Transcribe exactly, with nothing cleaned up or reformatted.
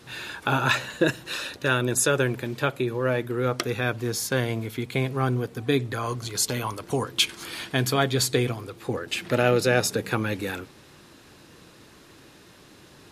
Uh, down in southern Kentucky, where I grew up, they have this saying, if you can't run with the big dogs, you stay on the porch. And so I just stayed on the porch, but I was asked to come again.